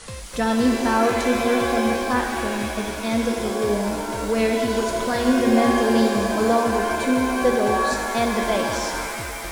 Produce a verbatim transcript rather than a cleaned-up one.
Johnny bowed to her from the platform at the end of the room, where he was playing the mandolin along with two fiddles and the bass.